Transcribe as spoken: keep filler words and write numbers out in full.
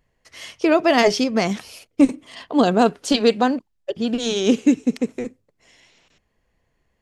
คิดว่าเป็นอาชีพไหมเหมือนแบบชีวิตบ้านปลายที่ดี